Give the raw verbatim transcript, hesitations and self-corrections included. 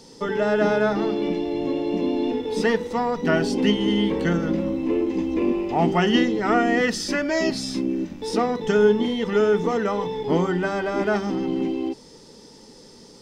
Oh là là là, c'est fantastique. Envoyer un S M S sans tenir le volant. Oh là là là.